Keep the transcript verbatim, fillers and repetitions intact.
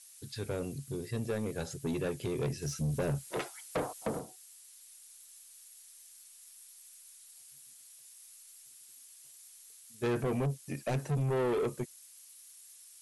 저런 그 현장에 가서도 일할 기회가 있었습니다. 네, 뭐, 뭐, 하여튼 뭐, 어떻게,